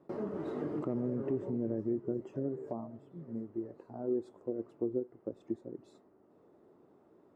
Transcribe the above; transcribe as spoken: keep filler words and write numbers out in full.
Communities near agricultural farms may be at higher risk for exposure to pesticides.